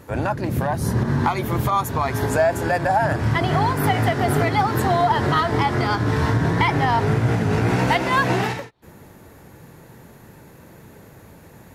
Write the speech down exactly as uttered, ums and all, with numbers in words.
And luckily for us, Ali from Fast Bikes was there to lend a hand. And he also took us for a little tour at Mount Etna. Etna. Etna?